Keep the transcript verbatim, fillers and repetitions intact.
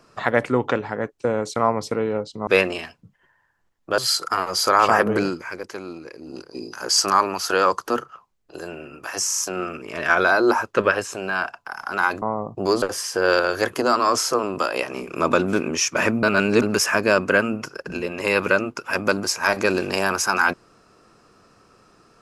حاجات لوكال، حاجات آه، صناعة مصرية، صناعة بان يعني. بس انا الصراحه بحب شعبية. الحاجات ال- ال- الصناعه المصريه اكتر، لان بحس ان يعني على الاقل حتى بحس ان انا عاجبني. اه. بص، بس آه، غير كده انا اصلا ب يعني ما بلبس، مش بحب انا البس حاجه براند لان هي براند، بحب البس الحاجه لان هي مثلا